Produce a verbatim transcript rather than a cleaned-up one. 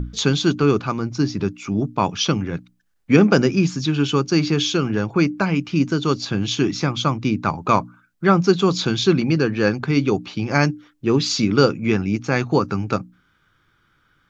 城市都有他们自己的主保圣人。原本的意思就是说，这些圣人会代替这座城市向上帝祷告，让这座城市里面的人可以有平安、有喜乐、远离灾祸等等。